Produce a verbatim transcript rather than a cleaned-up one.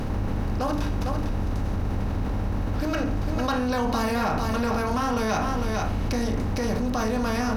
แล้วแล้วเฮ้ยมันมันเร็วไปอ่ะมันเร็วไปมากๆเลยอ่ะแกแกอย่าเพิ่งไปได้ไหมอ่ะ